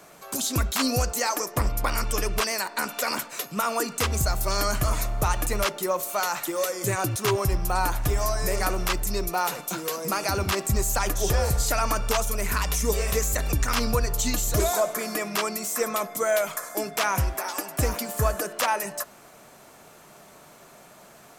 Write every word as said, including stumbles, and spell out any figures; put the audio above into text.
Push my king want the hour from Pananto de Bonena Antana. Man, why you take me savana? Batten or Kiofa, then throw on ma, Megalo meeting in ma, Magalo meeting in cycle. Shalama doors on the hot road. The second coming on the Jesus. Wake up in the morning, say my prayer on God. Thank you for the talent.